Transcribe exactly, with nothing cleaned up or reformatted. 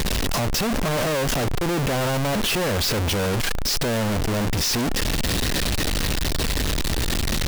"I'll take my oath I put her down on that chair," said George, staring at the empty seat.